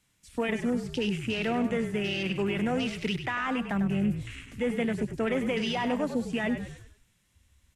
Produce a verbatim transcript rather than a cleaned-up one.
Esfuerzos que hicieron desde el gobierno distrital y también desde los sectores de diálogo social